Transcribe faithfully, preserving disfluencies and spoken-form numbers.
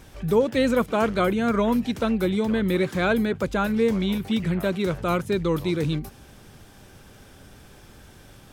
दो तेज रफ्तार गाड़ियां रोम की तंग गलियों में मेरे ख्याल में पचानवे मील फी घंटा की रफ्तार से दौड़ती रहीं।